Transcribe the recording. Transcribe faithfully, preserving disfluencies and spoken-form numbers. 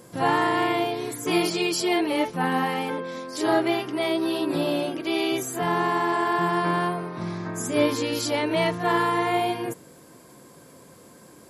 Fajn, s Ježíšem je fajn, člověk není nikdy sám. S Ježíšem je fajn.